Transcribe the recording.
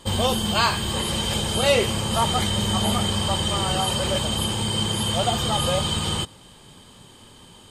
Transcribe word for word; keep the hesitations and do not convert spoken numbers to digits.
Hop, nah. Wih, apa? Aku mah sama yang beda. Ada kenapa?